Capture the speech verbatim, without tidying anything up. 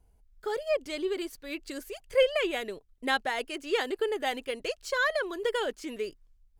Courier delivery speed చూసి thrill అయ్యాను. నా ప్యాకేజీ అనుకున్న దానికంటే చాలా ముందుగా వచ్చింది!